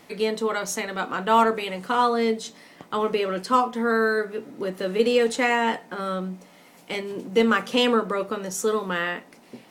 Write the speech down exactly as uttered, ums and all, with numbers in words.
Again, to what I was saying about my daughter being in college, I want to be able to talk to her with a video chat. Um, and then my camera broke on this little Mac.